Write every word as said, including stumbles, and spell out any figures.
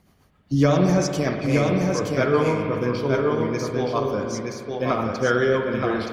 Young has campaigned Young has for campaigned federal, provincial, federal, municipal, municipal office municipal in Ontario and